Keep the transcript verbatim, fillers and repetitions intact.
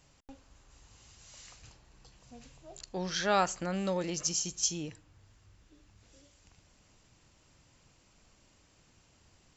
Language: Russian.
ужасно ноль из десяти